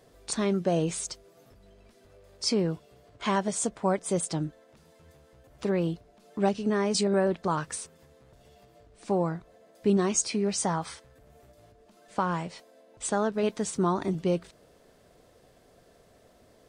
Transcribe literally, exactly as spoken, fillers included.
Time-based. two. Have a support system. three. Recognize your roadblocks. four. Be nice to yourself. five. Celebrate the small and big.